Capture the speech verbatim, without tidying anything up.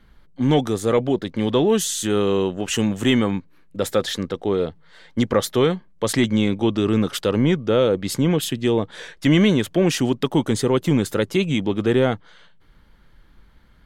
много заработать не удалось. В общем, время достаточно такое непростое. Последние годы рынок штормит, да, объяснимо все дело. Тем не менее, с помощью вот такой консервативной стратегии, благодаря